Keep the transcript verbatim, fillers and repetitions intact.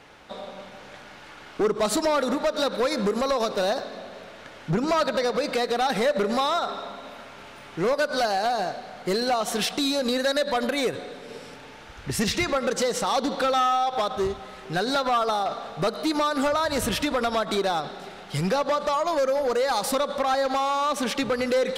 ஒரு பசுமாடு ரூபத்தில் போய் பிரம்மலோகத்தில் பிரம்மா கிட்ட போய் கேட்குறா, ஹே பிரம்மா, லோகத்தில் எல்லா சிருஷ்டியும் நீர் தானே பண்ணுறீர், சிருஷ்டி பண்ணுறச்சே சாதுக்களா பார்த்து நல்லவாளா பக்திமான்களா நீ சிருஷ்டி பண்ண மாட்டீரா? எங்கே பார்த்தாலும் வரும் ஒரே அசுரப்பிராயமாக சிருஷ்டி பண்ணிகிட்டே இருக்கீர்.